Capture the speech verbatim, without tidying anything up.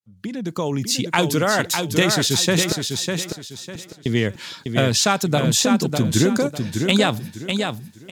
Binnen de coalitie, Binnen de uiteraard, uiteraard D zesenzestig, D zesenzestig weer uh, zaten daar ontzettend op te drukken. En ja, en ja